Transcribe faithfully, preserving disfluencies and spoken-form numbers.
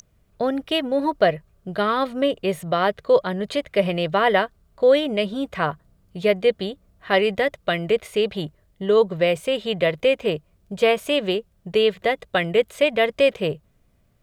उनके मुँह पर, गाँव में इस बात को अनुचित कहनेवाला, कोई नहीं था, यद्यपि, हरिदत्त पंडित से भी, लोग वैसे ही डरते थे, जैसे वे, देवदत्त पंडित से डरते थे